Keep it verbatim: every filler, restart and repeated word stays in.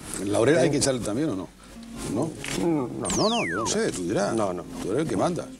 ¿Laurel hay que echarle también o no? ¿No? No, no, no yo no sé, tú dirás. No, no. Tú eres el que mandas.